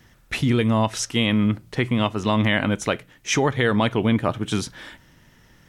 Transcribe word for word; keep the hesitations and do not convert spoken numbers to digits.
peeling off skin, taking off his long hair, and it's like short hair Michael Wincott, which is